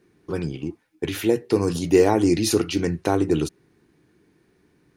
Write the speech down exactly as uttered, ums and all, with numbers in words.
giovanili riflettono gli ideali risorgimentali dello